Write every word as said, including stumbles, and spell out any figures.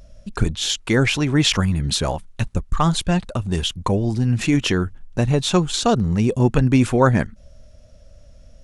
He could scarcely restrain himself at the prospect of this golden future that had so suddenly opened before him.